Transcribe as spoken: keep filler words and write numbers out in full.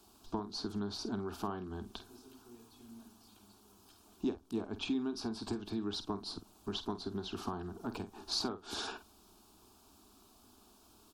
responsiveness and refinement. Yeah, yeah, attunement, sensitivity, respons- responsiveness, refinement. Okay, so